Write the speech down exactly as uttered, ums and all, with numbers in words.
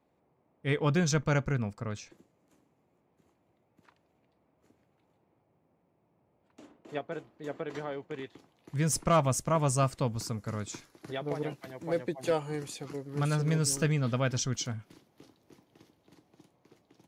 І один вже перепринув, коротше. Я, перед, я перебігаю вперед. Він справа, справа за автобусом, коротше. Я поняв, поняв, поняв. Ми підтягуємося. У мене мінус стаміна, давайте швидше.